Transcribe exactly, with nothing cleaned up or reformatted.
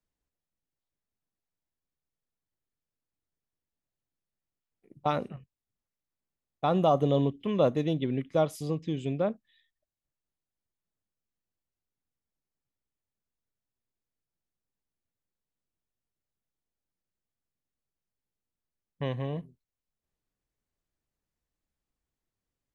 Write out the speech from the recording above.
Ben ben de adını unuttum da dediğin gibi nükleer sızıntı yüzünden hı hı.